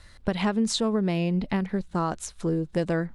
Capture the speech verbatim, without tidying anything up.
But heaven still remained, and her thoughts flew thither.